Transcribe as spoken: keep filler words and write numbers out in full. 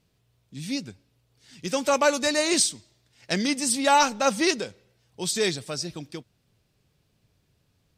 de vida. Então o trabalho dele é isso, é me desviar da vida, ou seja, fazer com que eu